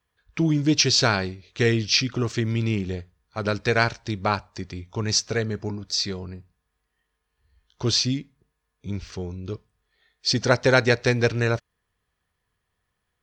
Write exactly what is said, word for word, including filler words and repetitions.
Tu invece sai che è il ciclo femminile ad alterarti i battiti con estreme polluzioni. Così, in fondo, si tratterà di attenderne la